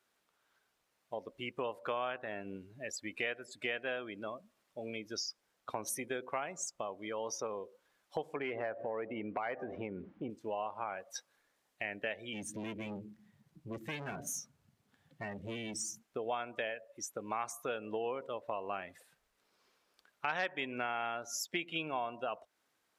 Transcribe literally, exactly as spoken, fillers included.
all the people of God, and as we gather together, we not only just consider Christ, but we also hopefully have already invited him into our hearts, and that he is living within us. And he is the one that is the master and Lord of our life. I have been uh, speaking on the